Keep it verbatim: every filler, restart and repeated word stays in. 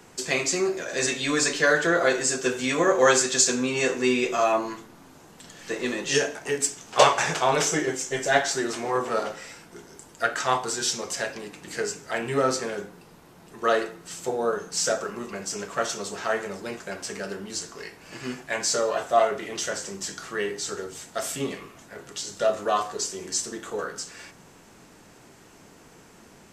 painting? Is it you as a character, or is it the viewer, or is it just immediately um, the image? Yeah, it's honestly, it's it's actually it was more of a a compositional technique, because I knew I was going to write four separate movements, and the question was, well, how are you going to link them together musically? Mm-hmm. And so I thought it would be interesting to create sort of a theme, which is dubbed Rothko's theme, these three chords.